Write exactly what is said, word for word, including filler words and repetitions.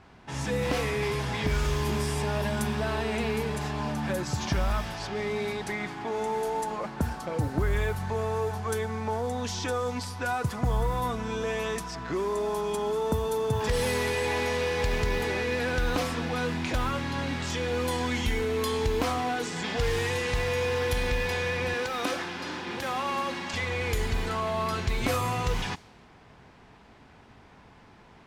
Save you. Sudden life has trapped me before, a web of emotions that won't let go. Death will come to you as well, knocking on your